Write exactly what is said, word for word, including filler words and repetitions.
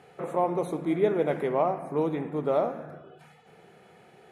from the superior vena cava flows into the